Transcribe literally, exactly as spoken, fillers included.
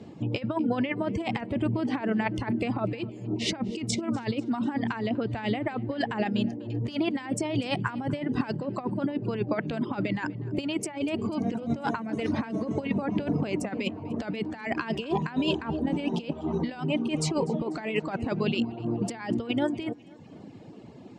এবং মনের মধ্যে এতটুকু ধারণা থাকতে হবে সবকিছুর মালিক মহান আল্লাহ তাআলা রাব্বুল আলামিন। তিনি না চাইলে আমাদের ভাগ্য কখনোই পরিবর্তন হবে না। তিনি চাইলে খুব দ্রুত আমাদের ভাগ্য পরিবর্তন হয়ে যাবে। তবে তার আগে আমি আপনাদেরকে লংয়ের কিছু উপকারের কথা বলি, যা দৈনন্দিন